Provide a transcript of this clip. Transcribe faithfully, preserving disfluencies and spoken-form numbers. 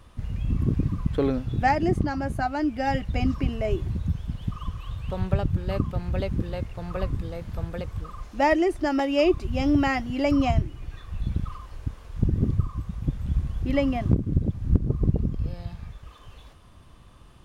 சொல்லுங்க. வேர் list number seven girl பெண் பிள்ளை. பொம்பளை பிள்ளை பொம்பளை பிள்ளை பொம்பளை பிள்ளை பொம்பளை பிள்ளை. வேர் list number eight young man இளைஞன் இளைஞன்.